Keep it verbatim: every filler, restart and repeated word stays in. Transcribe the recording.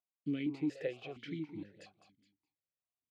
Latest stage of treatment.